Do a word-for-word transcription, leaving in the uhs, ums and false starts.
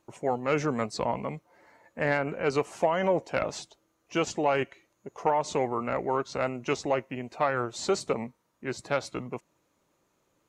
perform measurements on them. And as a final test, just like the crossover networks and just like the entire system is tested before